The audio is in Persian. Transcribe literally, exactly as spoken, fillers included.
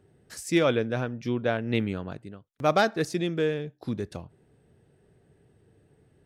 شخصی آلنده هم جور در نمی آمد اینا. و بعد رسیدیم به کودتا.